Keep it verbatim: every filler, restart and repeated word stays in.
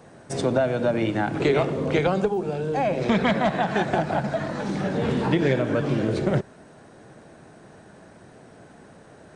Davide Davina. Che, che canta pure? Eh. Dille che l'ha battuto.